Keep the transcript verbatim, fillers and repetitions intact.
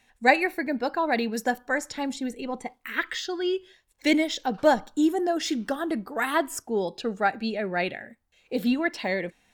Write Your Friggin' Book Already was the first time she was able to actually finish a book, even though she'd gone to grad school to be a writer. If you are tired of